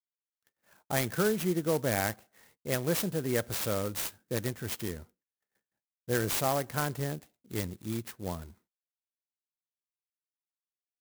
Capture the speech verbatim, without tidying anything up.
I encourage you to go back and listen to the episodes that interest you. There is solid content in each one.